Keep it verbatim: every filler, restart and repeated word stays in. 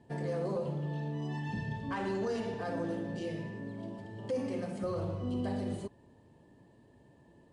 Creador, al buen árbol en pie, tente la flor y taje el fuego.